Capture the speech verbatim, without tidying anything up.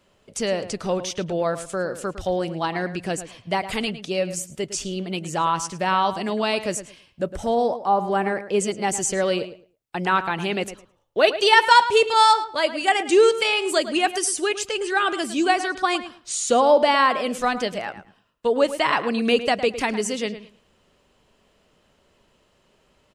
to, to Coach DeBoer for, for pulling Leonard, because that kind of gives the team an exhaust valve in a way, because the pull of Leonard isn't necessarily a knock on him. It's wake the F up, people. Like, we got to do things. Like, we have to switch things around because you guys are playing so bad in front of him. But with that, when you make that big time decision,